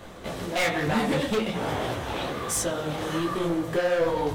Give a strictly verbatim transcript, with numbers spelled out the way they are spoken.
everybody. So you can go